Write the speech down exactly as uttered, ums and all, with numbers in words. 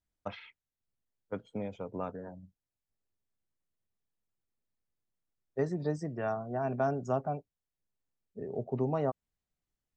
Kötüsünü yaşadılar yani. Rezil rezil ya. Yani ben zaten e, okuduğuma